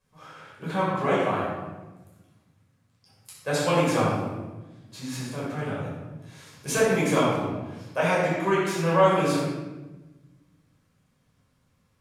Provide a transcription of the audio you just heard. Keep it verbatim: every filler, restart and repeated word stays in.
Look how great I am. That's one example. Jesus says, don't pray like that. The second example, they had the Greeks and the Romans